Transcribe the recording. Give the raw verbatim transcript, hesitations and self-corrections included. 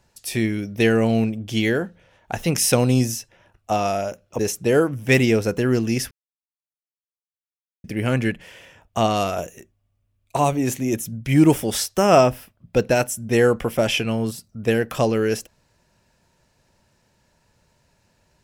to their own gear. I think Sony's uh this their videos that they release three hundred, uh obviously it's beautiful stuff, but that's their professionals, their colorist.